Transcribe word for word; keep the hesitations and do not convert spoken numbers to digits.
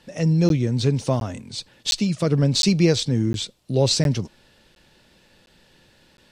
and millions in fines. Steve Futterman, C B S News, Los Angeles.